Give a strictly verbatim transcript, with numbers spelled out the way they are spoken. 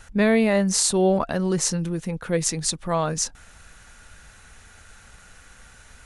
Marianne saw and listened with increasing surprise.